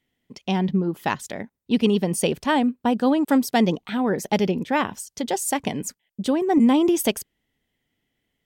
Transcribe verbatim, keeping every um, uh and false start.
and move faster. You can even save time by going from spending hours editing drafts to just seconds. Join the ninety-six